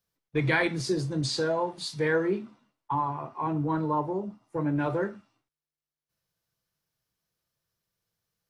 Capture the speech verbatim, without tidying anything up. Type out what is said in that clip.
The guidances themselves vary uh, on one level from another.